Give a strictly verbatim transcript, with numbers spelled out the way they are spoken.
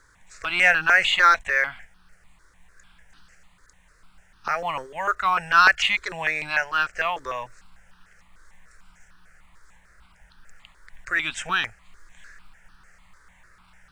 But he had a nice shot there. I want to work on not chicken winging that left elbow. Pretty good swing.